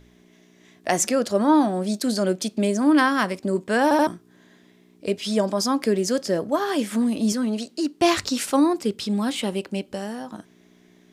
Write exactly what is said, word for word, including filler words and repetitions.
Parce qu'autrement, on vit tous dans nos petites maisons, là, avec nos peurs. Et puis en pensant que les autres, waouh, ils, ils ont une vie hyper kiffante. Et puis moi, je suis avec mes peurs.